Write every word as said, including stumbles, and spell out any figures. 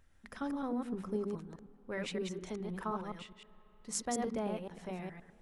I'd come home from Cleveland, where she was attending college, to spend a day at the fair.